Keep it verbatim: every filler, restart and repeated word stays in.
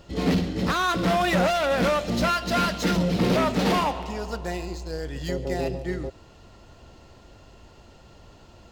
I know you heard of the cha-cha-choo, but the walk is a dance that you can do.